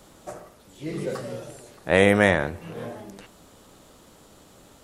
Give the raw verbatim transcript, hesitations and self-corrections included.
Jesus. Amen. Amen.